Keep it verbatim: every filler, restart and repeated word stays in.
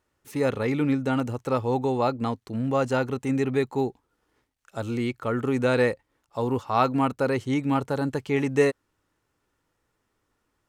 Philadelphia ರೈಲು ನಿಲ್ದಾಣದ್ ಹತ್ರ ಹೋಗೋವಾಗ್ ನಾವ್ ತುಂಬಾ ಜಾಗೃತೆಯಿಂದಿರ್ಬೇಕು. ಅಲ್ಲಿ ಕಳ್ರು ಇದಾರೆ, ಅವ್ರು ಹಾಗ್ಮಾಡ್ತಾರೆ ಹೀಗ್ಮಾಡ್ತಾರೆ ಅಂತ ಕೇಳಿದ್ದೆ.